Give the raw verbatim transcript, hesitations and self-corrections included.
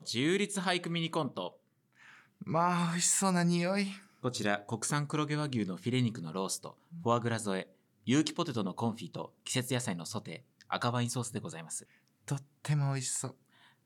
自由律俳句ミニコント。まあ美味しそうな匂い。こちら国産黒毛和牛のフィレ肉のロースト、フォアグラ添え、有機ポテトのコンフィと季節野菜のソテー、赤ワインソースでございます。とっても美味しそう。